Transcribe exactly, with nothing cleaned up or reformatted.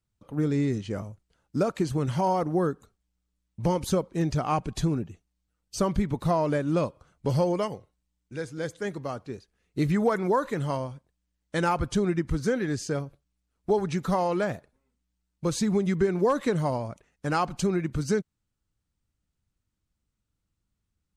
really is, y'all. Luck is when hard work bumps up into opportunity. Some people call that luck, but hold on. Let's let's think about this. If you wasn't working hard and opportunity presented itself, what would you call that? But see, when you've been working hard and opportunity presents